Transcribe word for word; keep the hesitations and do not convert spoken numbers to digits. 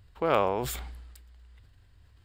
twelve